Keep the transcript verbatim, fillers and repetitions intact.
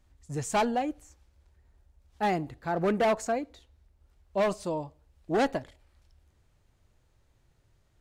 the sunlight and carbon dioxide, also water.